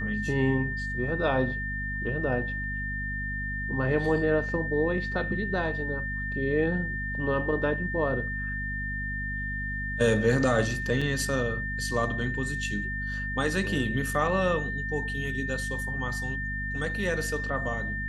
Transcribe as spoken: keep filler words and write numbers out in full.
Sim, verdade, verdade. Uma remuneração boa e estabilidade, né? Porque tu não é mandado embora. É verdade, tem essa, esse lado bem positivo. Mas aqui, É. me fala um pouquinho ali da sua formação, como é que era seu trabalho?